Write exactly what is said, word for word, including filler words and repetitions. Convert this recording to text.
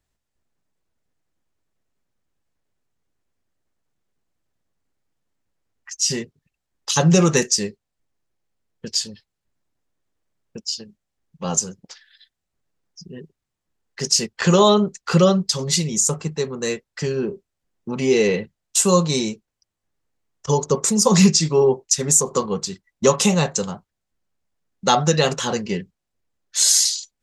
그치. 반대로 됐지. 그치. 그치. 맞아. 그치. 그런, 그런 정신이 있었기 때문에 그, 우리의 추억이 더욱더 풍성해지고 재밌었던 거지. 역행했잖아. 남들이랑 다른 길.